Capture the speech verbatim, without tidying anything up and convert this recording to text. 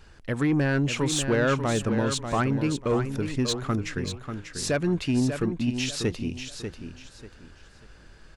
Every man shall swear by the most binding oath of his country, seventeen from each city.